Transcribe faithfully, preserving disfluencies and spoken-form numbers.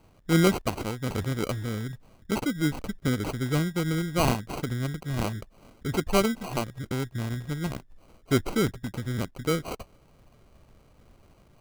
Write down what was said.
In this battle represented a road, Mister Zeus took notice of a young woman in rags sitting on the ground, and preparing to have an old man in her lap, who appeared to be giving up the ghost.